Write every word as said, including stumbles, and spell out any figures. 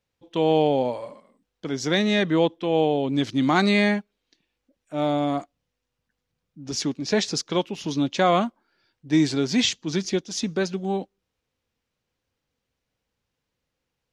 то презрение, било то невнимание. А, да се отнесеш с кротост означава да изразиш позицията си без да го